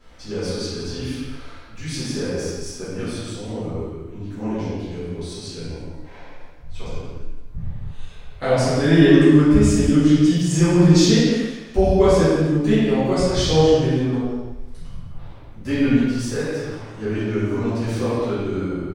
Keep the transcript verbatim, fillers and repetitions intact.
associatif du C C A S, c'est-à-dire ce sont euh, uniquement les gens qui œuvrent socialement sur la télé. Alors cette année, il y a une nouveauté, c'est l'objectif zéro déchet. Pourquoi cette nouveauté et en quoi ça change l'événement ? Dès deux mille dix-sept, il y avait une volonté forte de